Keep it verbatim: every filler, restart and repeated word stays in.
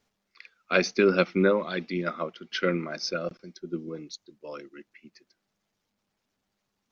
"I still have no idea how to turn myself into the wind," the boy repeated.